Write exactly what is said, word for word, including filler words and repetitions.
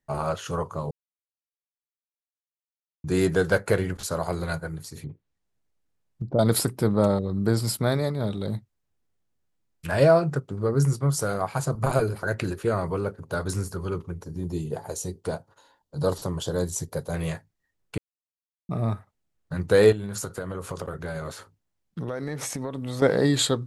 اه الشركاء. دي ده ده الكارير بصراحة اللي انا كان نفسي فيه. انت نفسك تبقى بيزنس مان يعني ولا ايه؟ ما هي اه انت بتبقى بيزنس مان بس على حسب بقى الحاجات اللي فيها. انا بقول لك انت بيزنس ديفلوبمنت دي دي سكة، إدارة المشاريع دي سكة تانية. اه. انت ايه اللي نفسك تعمله الفترة الجاية مثلا؟ والله نفسي برضو زي اي شاب